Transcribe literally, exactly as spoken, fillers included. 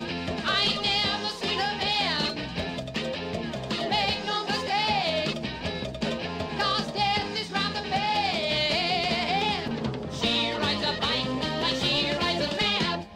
I ain't never seen a man make no mistake, 'cause death is round the bend. She rides a bike like she rides a man.